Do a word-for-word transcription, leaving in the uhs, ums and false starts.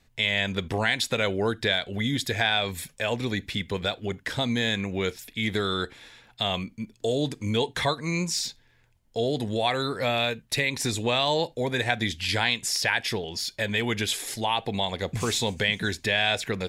And the branch that I worked at, we used to have elderly people that would come in with either um, old milk cartons, old water uh, tanks as well, or they'd have these giant satchels and they would just flop them on like a personal banker's desk or the